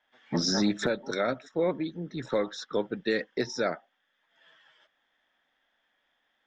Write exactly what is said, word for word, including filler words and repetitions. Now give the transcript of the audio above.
Sie vertrat vorwiegend die Volksgruppe der Issa.